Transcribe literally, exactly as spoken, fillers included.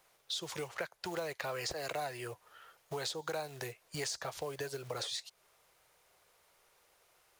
Sufrió fractura de cabeza de radio, hueso grande y escafoides del brazo izquierdo.